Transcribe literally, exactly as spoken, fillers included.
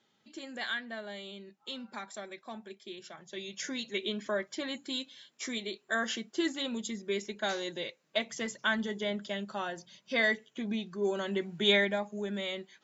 treating the underlying impacts or the complications. So you treat the infertility, treat the hirsutism, which is basically the excess androgen can cause hair to be grown on the beard of women,